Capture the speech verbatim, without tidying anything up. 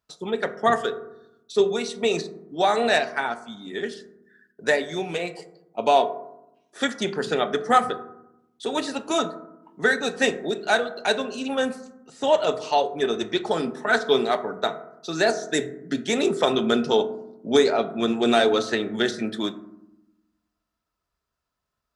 to make a profit. So which means one and a half years that you make about fifty percent of the profit. So which is a good, very good thing. I don't, I don't even thought of how, you know, the Bitcoin price going up or down. So that's the beginning fundamental way of when, when I was investing to